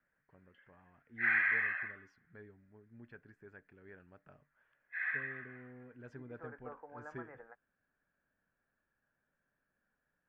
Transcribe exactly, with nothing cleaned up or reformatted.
cuando actuaba. Y bueno, al final es, me dio mu- mucha tristeza que lo hubieran matado. Pero la Sí, segunda sobre todo temporada, como la sí, manera en la